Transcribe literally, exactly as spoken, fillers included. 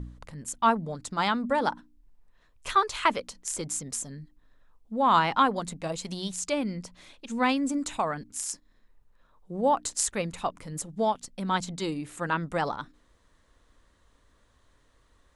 I want my umbrella. Can't have it, said Simpson. Why, I want to go to the East End. It rains in torrents. What, screamed Hopkins, what am I to do for an umbrella?